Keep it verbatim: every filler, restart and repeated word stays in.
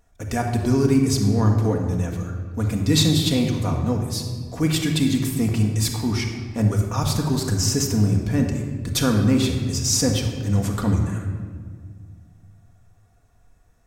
Adaptability is more important than ever. When conditions change without notice, quick strategic thinking is crucial. And with obstacles consistently impending, determination is essential in overcoming them.